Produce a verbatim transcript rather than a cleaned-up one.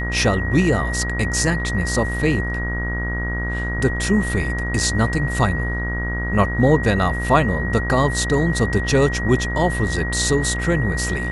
shall we ask exactness of faith? The true faith is nothing final, not more than are final the carved stones of the church which offers it so strenuously.